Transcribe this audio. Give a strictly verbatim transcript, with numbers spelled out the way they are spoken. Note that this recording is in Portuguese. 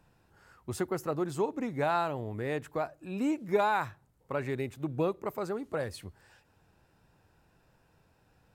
Os sequestradores obrigaram o médico a ligar para a gerente do banco para fazer um empréstimo.